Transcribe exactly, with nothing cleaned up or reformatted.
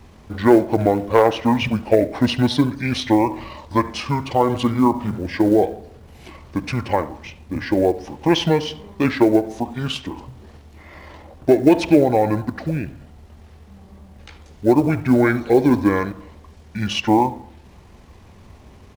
joke among pastors we call Christmas and Easter the two times a year people show up. The two-timers. They show up for Christmas, they show up for Easter. But what's going on in between? What are we doing other than Easter